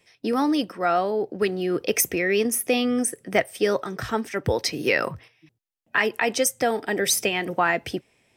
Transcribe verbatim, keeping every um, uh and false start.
You only grow when you experience things that feel uncomfortable to you. I, I just don't understand why people